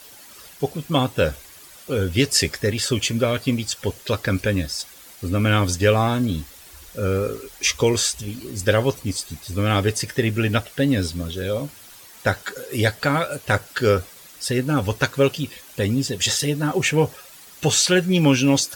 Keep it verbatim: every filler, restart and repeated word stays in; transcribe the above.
Pokud máte věci, které jsou čím dál tím víc pod tlakem peněz, to znamená vzdělání, školství, zdravotnictví, to znamená věci, které byly nad penězma, že jo, tak, jaká, tak se jedná o tak velký peníze, že se jedná už o poslední možnost,